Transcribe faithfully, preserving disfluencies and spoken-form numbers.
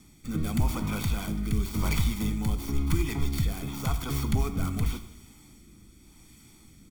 На домов отражают грусть, в архиве эмоций, пыль и печаль. Завтра суббота, а может